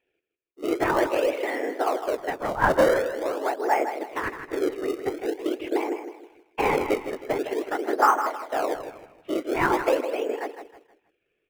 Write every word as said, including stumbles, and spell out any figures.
These allegations, also several others, were what led to Paxton's recent impeachment and his suspension from his office. So he's now facing a